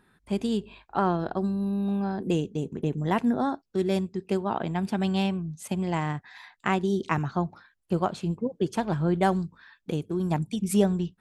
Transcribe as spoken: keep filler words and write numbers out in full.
Thế thì ờ, ông ờ, để để để một lát nữa tôi lên tôi kêu gọi năm trăm anh em xem là ai đi, à mà không, kêu gọi trên group thì chắc là hơi đông, để tôi nhắn tin riêng đi.